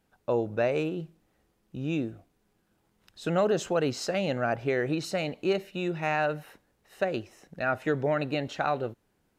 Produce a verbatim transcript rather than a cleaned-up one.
obey you. So notice what he's saying right here. He's saying, if you have faith. Now, if you're a born-again child of